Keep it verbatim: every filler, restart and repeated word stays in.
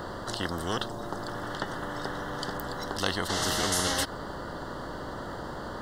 geben wird. Gleich öffnet sich irgendwo eine Tür.